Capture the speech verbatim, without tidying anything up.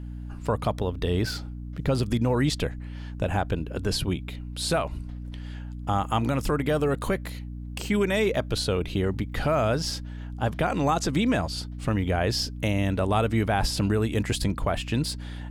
for a couple of days because of the nor'easter that happened this week. So uh, I'm going to throw together a quick Q and A episode here because I've gotten lots of emails from you guys, and a lot of you have asked some really interesting questions.